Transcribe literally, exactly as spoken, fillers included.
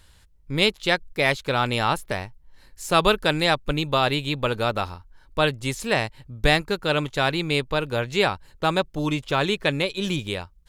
में cheque cash कराने आस्तै सबर कन्नै अपनी बारी गी बलगा दा हा, पर जिसलै बैंक कर्मचारी मेरे पर गरजेआ तां में पूरी चाल्ली कन्नै हिल्ली गेआ।